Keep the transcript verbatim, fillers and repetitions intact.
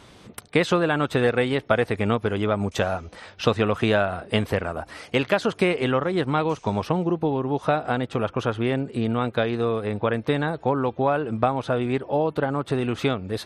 Que eso de la Noche de Reyes parece que no, pero lleva mucha sociología encerrada. El caso es que los Reyes Magos, como son grupo burbuja, han hecho las cosas bien y no han caído en cuarentena, con lo cual vamos a vivir otra noche de ilusión, de